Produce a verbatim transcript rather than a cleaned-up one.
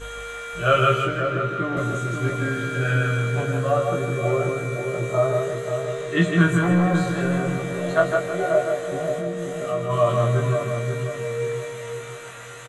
Ja, das stimmt ja dazu, das ist wirklich äh, problematisch geworden. Ich persönlich, äh, ich habe das aber